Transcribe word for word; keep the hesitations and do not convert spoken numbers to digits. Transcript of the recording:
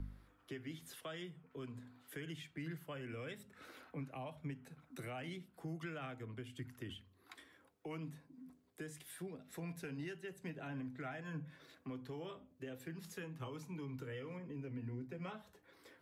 gewichtsfrei und völlig spielfrei läuft und auch mit drei Kugellagern bestückt ist. Und das fu- funktioniert jetzt mit einem kleinen Motor, der fünfzehntausend Umdrehungen in der Minute macht